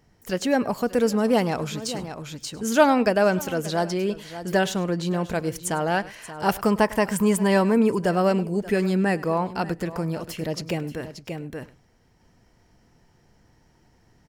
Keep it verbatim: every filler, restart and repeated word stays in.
Straciłem ochotę rozmawiania o życiu. Z żoną gadałem coraz rzadziej, z dalszą rodziną prawie wcale, a w kontaktach z nieznajomymi udawałem głupio niemego, aby tylko nie otwierać gęby.